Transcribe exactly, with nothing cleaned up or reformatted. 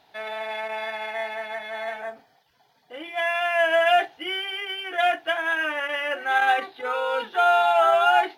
Є сірота на чужой